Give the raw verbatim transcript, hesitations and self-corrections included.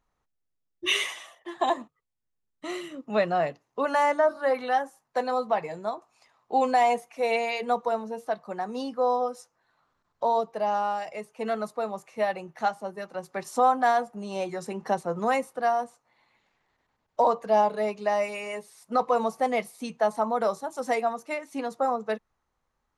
Bueno, a ver, una de las reglas, tenemos varias, ¿no? Una es que no podemos estar con amigos, otra es que no nos podemos quedar en casas de otras personas, ni ellos en casas nuestras. Otra regla es no podemos tener citas amorosas, o sea, digamos que sí nos podemos ver,